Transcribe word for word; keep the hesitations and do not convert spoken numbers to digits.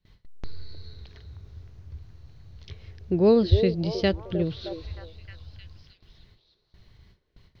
голос шестьдесят плюс